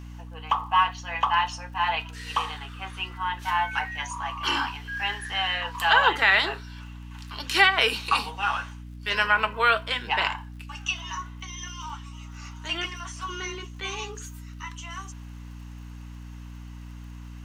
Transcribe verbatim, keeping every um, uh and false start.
including Bachelor and Bachelor Pad. I competed in a kissing contest. I kissed like Italian princes. So oh, okay. Was, okay. I'll allow it. Been around the world and yeah. back. Waking up in the morning, thinking about so many things.